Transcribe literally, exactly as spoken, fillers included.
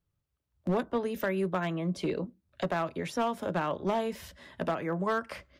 What belief are you buying into about yourself, about life, about your work?